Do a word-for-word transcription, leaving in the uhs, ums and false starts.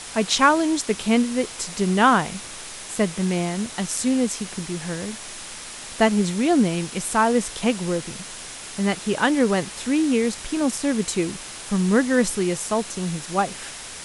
"I challenge the candidate to deny," said the man as soon as he could be heard, "that his real name is Silas Kegworthy, and that he underwent three years' penal servitude for murderously assaulting his wife.